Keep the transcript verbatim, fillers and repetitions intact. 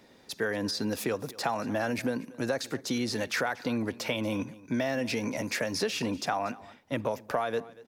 experience in the field of talent management with expertise in attracting, retaining, managing, and transitioning talent in both private